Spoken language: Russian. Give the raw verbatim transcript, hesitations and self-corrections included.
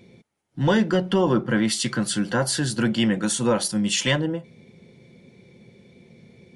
Мы готовы провести консультации с другими государствами-членами